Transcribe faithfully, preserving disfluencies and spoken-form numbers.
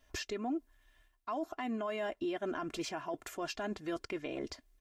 Abstimmung. Auch ein neuer ehrenamtlicher Hauptvorstand wird gewählt.